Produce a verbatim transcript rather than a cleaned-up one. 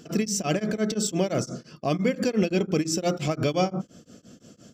रात्री साडे अकराच्या सुमारास आंबेडकर नगर परिसरात हा गवा